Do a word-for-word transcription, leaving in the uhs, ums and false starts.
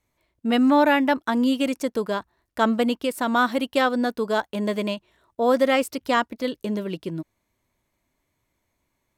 Memorandum അംഗീകരിച്ച തുക കമ്പനിക്ക് സമാഹരിക്കാവുന്ന തുക എന്നതിനെ ഓദറൈസ്ഡ് ക്യാപിറ്റൽ എന്നു വിളിക്കുന്നു.